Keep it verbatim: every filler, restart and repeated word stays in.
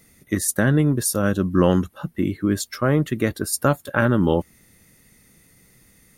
is standing beside a blond puppy who is trying to get a stuffed animal.